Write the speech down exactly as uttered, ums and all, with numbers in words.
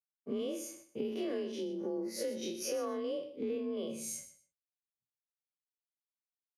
nies li kienu jġibu suġġizzjoni lin-nies.